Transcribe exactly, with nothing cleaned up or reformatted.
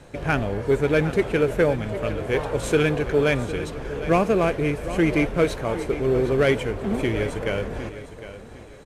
Panel with a lenticular film in front of it, or cylindrical lenses, rather like the three D postcards that were all the rage a few years ago.